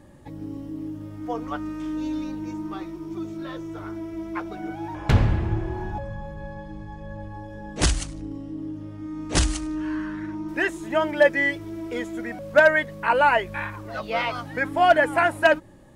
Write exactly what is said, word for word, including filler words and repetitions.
for not killing this my useless son. Agbedo. This young lady is to be buried alive. Yes. Before the sunset